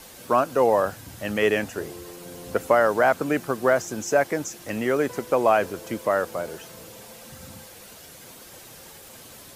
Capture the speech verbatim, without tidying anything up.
front door and made entry. The fire rapidly progressed in seconds and nearly took the lives of two firefighters.